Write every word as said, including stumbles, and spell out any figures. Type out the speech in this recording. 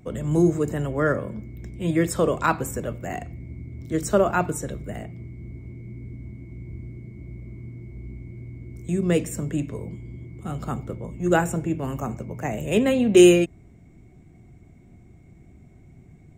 and move within the world. And you're total opposite of that. You're total opposite of that. You make some people uncomfortable. You got some people uncomfortable, okay? Ain't nothing you did.